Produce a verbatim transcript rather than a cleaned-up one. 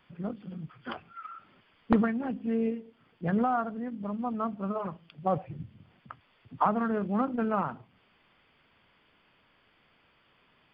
சொல்லிவிட்டார். இப்ப என்னாச்சு, எல்லா இடத்துலையும் பிரம்மன் தான் பிரதானம் உபாசியம். அதனுடைய குணங்கள்லாம்